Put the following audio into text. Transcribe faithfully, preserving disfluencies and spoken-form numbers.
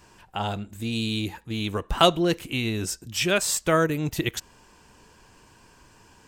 Um, the the Republic is just starting to. Ex-